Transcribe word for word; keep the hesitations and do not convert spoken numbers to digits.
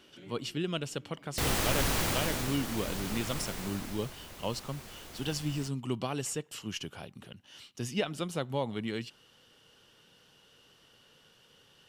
Ich will immer, dass der Podcast von Freitag, Freitag null Uhr, also nee, Samstag null Uhr rauskommt, sodass wir hier so ein globales Sektfrühstück halten können. Dass ihr am Samstagmorgen, wenn ihr euch